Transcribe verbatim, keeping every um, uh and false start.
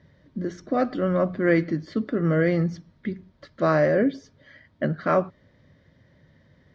The squadron operated Supermarine Spitfires and Hawk